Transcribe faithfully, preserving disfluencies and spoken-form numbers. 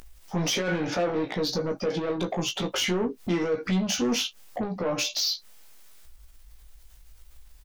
Funciona en fàbriques de material de construcció i de pinsos composts.